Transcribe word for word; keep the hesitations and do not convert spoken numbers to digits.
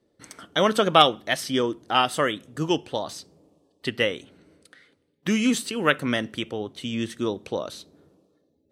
I want to talk about S E O, uh, sorry, Google Plus today. Do you still recommend people to use Google Plus?